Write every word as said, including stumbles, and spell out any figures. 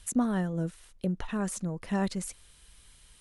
smile of impersonal courtesy.